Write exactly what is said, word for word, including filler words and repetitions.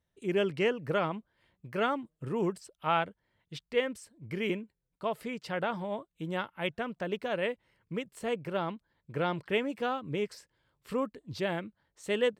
ᱤᱨᱟᱹᱞᱜᱮᱞ ᱜᱨᱟᱢ, ᱜᱨᱟᱢ ᱨᱩᱴᱥ ᱟᱨ stems green coffee ᱪᱷᱟᱰᱟ ᱦᱚ ᱤᱧᱟᱜ ᱟᱭᱴᱮᱢ ᱛᱟᱹᱞᱤᱠᱟ ᱨᱮ ᱢᱤᱛᱥᱟᱭ ᱜᱨᱟᱢ, ᱜᱨᱟᱢ ᱠᱨᱮᱢᱤᱠᱟ ᱢᱤᱠᱥ ᱯᱷᱨᱩᱴ ᱡᱟᱢ ᱥᱮᱞᱮᱫ